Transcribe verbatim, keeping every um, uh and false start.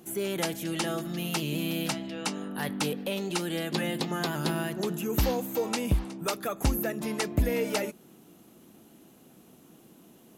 Say that you love me, at the end you they break my heart. Would you fall for me? Wakakuza ndine player.